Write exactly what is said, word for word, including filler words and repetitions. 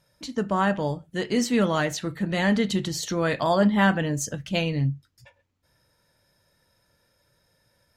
To the Bible, the Israelites were commanded to destroy all inhabitants of Canaan.